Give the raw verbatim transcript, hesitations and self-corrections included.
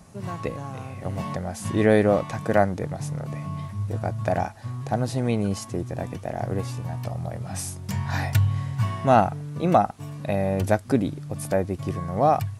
って思ってます。いろいろ企んでますので、よかったら楽しみにしていただけたら嬉しいなと思います。はい、まあ今、えー、ざっくりお伝えできるのは、